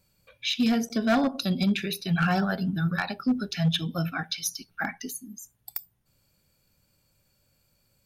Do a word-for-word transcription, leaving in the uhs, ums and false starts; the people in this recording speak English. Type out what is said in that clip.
She has developed an interest in highlighting the radical potential of artistic practices.